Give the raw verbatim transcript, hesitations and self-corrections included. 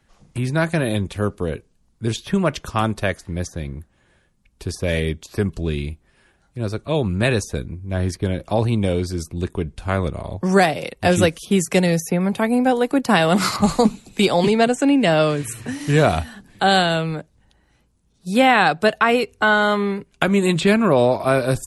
he's not going to interpret. There's too much context missing to say simply, you know, it's like, oh, medicine. Now he's going to, all he knows is liquid Tylenol. Right. I was he, like, he's going to assume I'm talking about liquid Tylenol, the only medicine he knows. Yeah. Um, yeah, but I, um, I mean, in general, a,